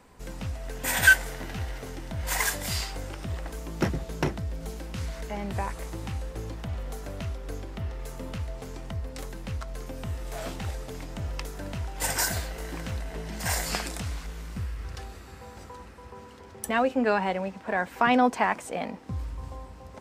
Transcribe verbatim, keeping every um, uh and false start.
And back. Now we can go ahead and we can put our final tacks in.